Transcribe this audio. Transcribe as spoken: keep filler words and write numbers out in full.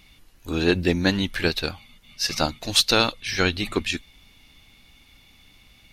Vous êtes des manipulateurs. C'est un constat juridique objectif.